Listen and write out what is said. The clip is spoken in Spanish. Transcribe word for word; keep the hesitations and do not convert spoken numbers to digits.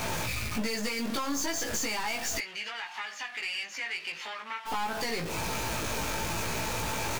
Desde entonces se ha extendido la falsa creencia de que forma parte de